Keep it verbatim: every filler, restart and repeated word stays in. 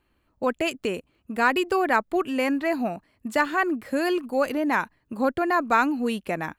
ᱚᱴᱮᱡ ᱛᱮ ᱜᱟᱹᱰᱤ ᱫᱚ ᱨᱟᱹᱯᱩᱫ ᱞᱮᱱ ᱨᱮᱦᱚᱸ ᱡᱟᱦᱟᱱ ᱜᱷᱟᱹᱞ ᱜᱚᱡ ᱨᱮᱱᱟᱜ ᱜᱷᱚᱴᱚᱱᱟ ᱵᱟᱝ ᱦᱩᱭ ᱠᱟᱱᱟ ᱾